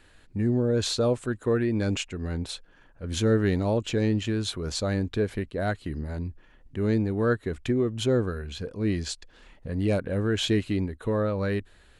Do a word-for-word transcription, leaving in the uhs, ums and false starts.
numerous self-recording instruments, observing all changes with scientific acumen, doing the work of two observers at least, and yet ever seeking to correlate